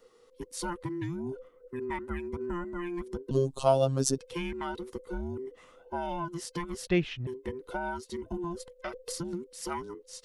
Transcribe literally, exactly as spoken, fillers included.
It's our canoe, remembering the murmuring of the blue column as it came out of the cone. Oh, this devastation had been caused in almost absolute silence.